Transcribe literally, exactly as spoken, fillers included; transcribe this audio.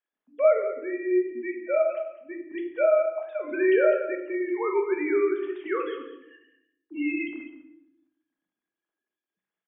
Nuevo periodo de sesiones y